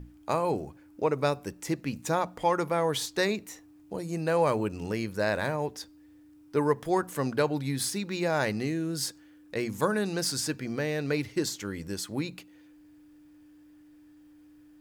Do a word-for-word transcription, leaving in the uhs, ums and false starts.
Oh, what about the tippy-top part of our state? Well, you know I wouldn't leave that out. The report from W C B I News, a Vernon, Mississippi man made history this week.